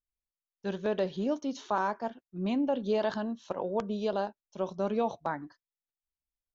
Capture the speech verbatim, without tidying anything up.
Der wurde hieltyd faker minderjierrigen feroardiele troch de rjochtbank.